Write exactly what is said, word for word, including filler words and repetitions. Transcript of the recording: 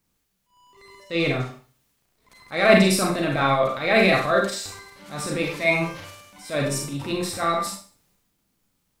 So, you know. I gotta do something about... I gotta get hearts. That's a big thing. So this beeping stops.